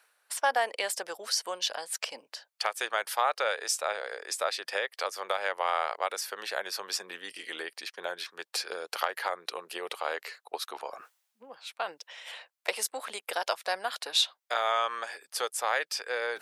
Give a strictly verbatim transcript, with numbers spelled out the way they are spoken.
Was war dein erster Berufswunsch als Kind? Tatsächlich, mein Vater ist, ist Architekt, also von daher war, war das für mich eigentlich so ein bisschen in die Wiege gelegt. Ich bin eigentlich mit äh, Dreikant und Geodreieck groß geworden. Oh, spannend. Welches Buch liegt gerade auf deinem Nachttisch? Ähm, zurzeit äh,